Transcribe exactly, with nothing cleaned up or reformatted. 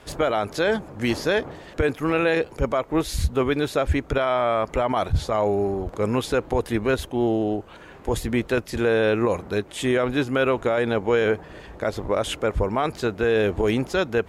speranțe, vise. Pentru unele pe parcurs dovedindu-se a fi prea, prea mari sau că nu se potrivesc cu posibilitățile lor. Deci am zis mereu că ai nevoie, ca să faci performanțe, de voință, de